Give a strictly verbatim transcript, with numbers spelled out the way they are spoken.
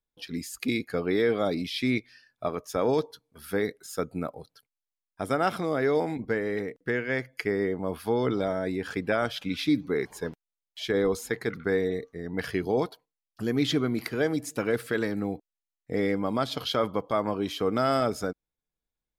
של עסקי, קריירה, אישי, הרצאות וסדנאות. אז אנחנו היום בפרק מבוא ליחידה השלישית בעצם, שעוסקת במחירות. למי שבמקרה מצטרף אלינו ממש עכשיו בפעם הראשונה, אז